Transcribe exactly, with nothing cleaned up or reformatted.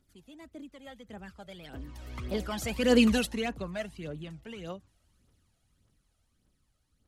Oficina Territorial de Trabajo de León. El consejero de Industria, Comercio y Empleo